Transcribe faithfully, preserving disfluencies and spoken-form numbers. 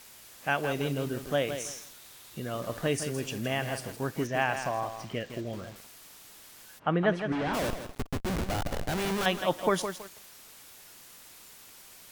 That way they know their place. You know, a place in which a man has to work his ass off to get a woman. I mean, that's reality. I mean, like, of course,